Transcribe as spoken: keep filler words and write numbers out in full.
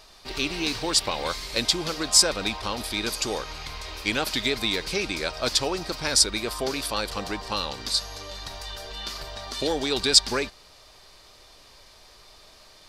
eighty-eight horsepower and two hundred seventy pound-feet of torque, enough to give the Acadia a towing capacity of forty-five hundred pounds. Four-wheel disc brake